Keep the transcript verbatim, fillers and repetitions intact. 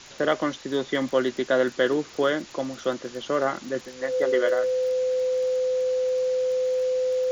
La tercera constitución política del Perú fue, como su antecesora, de tendencia liberal.